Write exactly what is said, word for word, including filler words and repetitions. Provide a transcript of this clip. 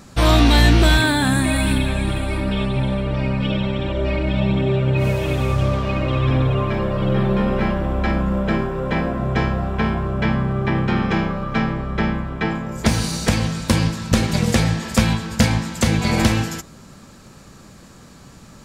On my mind.